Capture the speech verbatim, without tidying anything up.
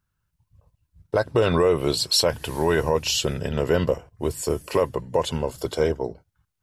Blackburn Rovers sacked Roy Hodgson in November, with the club bottom of the table.